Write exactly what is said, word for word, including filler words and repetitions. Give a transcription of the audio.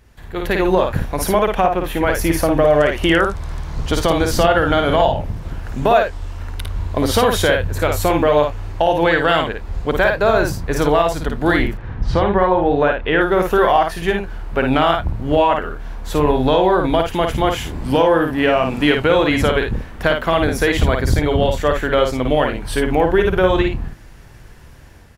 Go take a look. On some other pop-ups you might see Sunbrella right here, just on this side, or none at all. But on the Somerset, it's got a Sunbrella all the way around it. What that does is it allows it to breathe. Sunbrella will let air go through, oxygen, but not water. So it'll lower, much, much, much lower the, um, the abilities of it to have condensation like a single wall structure does in the morning. So you have more breathability,